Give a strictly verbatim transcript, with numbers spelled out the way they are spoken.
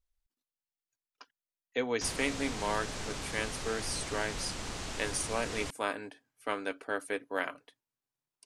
It was faintly marked with transverse stripes and slightly flattened from the perfid round.